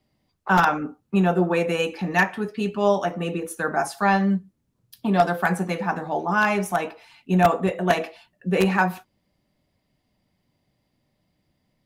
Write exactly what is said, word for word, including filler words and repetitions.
um, you know, the way they connect with people, like maybe it's their best friend, you know, their friends that they've had their whole lives. Like, you know, they, like they have